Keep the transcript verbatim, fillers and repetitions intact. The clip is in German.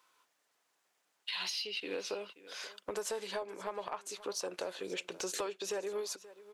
Ja, ist viel, viel besser. Und tatsächlich haben, haben auch achtzig Prozent dafür gestimmt. Das ist, glaube ich, bisher die höchste